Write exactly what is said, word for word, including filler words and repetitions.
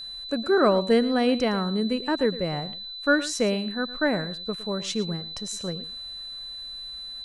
The girl then lay down in the other bed, first saying her prayers before she went to sleep.